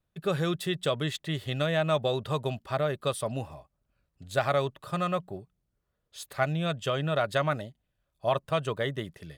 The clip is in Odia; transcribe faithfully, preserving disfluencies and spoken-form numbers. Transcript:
ଏଗୁଡ଼ିକ ହେଉଛି ଚବିଶଟି ହୀନୟାନ ବୌଦ୍ଧ ଗୁମ୍ଫାର ଏକ ସମୂହ ଯାହାର ଉତ୍‌ଖନନକୁ ସ୍ଥାନୀୟ ଜୈନ ରାଜାମାନେ ଅର୍ଥ ଯୋଗାଇ ଦେଇଥିଲେ ।